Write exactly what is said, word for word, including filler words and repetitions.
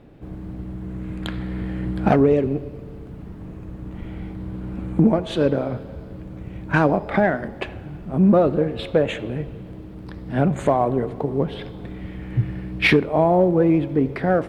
I read once that uh, how a parent, a mother especially, and a father, of course, should always be careful